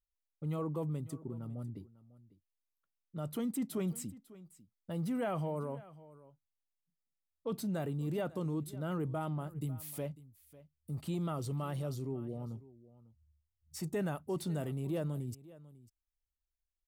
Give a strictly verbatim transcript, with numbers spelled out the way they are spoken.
onye ọrụ gọọmenti kwuru na Mọnde. Na twenty twenty, Nigeria họrọ otu narị na iri atọ na otu na nrịba ama dị mfe nke ime azụmahịa zuru ụwa ọnụ site na otu narị na iri anọ na ise